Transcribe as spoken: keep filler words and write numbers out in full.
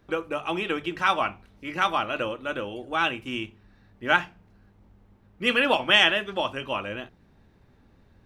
เดี๋ยวเดี๋ยวเอางี้เดี๋ยวไปกินข้าวก่อนกินข้าวก่อนแล้วเดี๋ยวแล้วเดี๋ยวว่างอีกทีดีปะนี่ไม่ได้บอกแม่นะไปบอกเธอก่อนเลยเนี่ย